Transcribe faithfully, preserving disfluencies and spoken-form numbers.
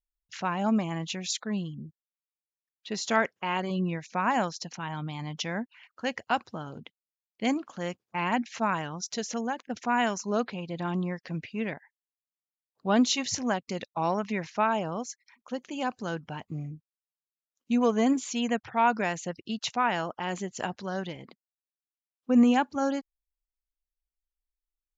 File Manager screen. To start adding your files to File Manager, click Upload. Then click Add Files to select the files located on your computer. Once you've selected all of your files, click the Upload button. You will then see the progress of each file as it's uploaded. When the uploaded